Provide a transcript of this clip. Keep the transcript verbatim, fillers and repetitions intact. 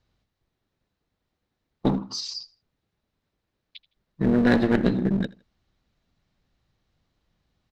Putz. É verdade, é verdade, é verdade.